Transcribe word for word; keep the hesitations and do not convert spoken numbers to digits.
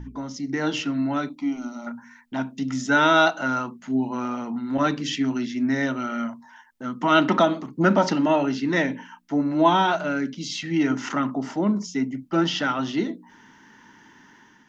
Je considère chez moi que euh, la pizza, euh, pour euh, moi qui suis originaire, euh, euh, pas- en tout cas, même pas seulement originaire, pour moi euh, qui suis euh, francophone, c'est du pain chargé